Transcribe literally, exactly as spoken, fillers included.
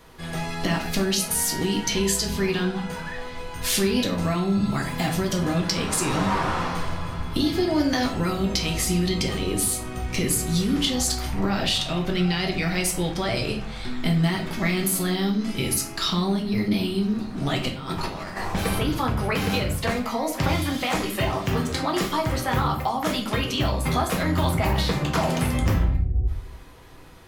That first sweet taste of freedom, free to roam wherever the road takes you. Even when that road takes you to Denny's, cause you just crushed opening night of your high school play, and that Grand Slam is calling your name like an encore. Save on great gifts during Kohl's Friends and Family Sale with twenty-five percent off already great deals, plus earn Kohl's Cash. Kohl's.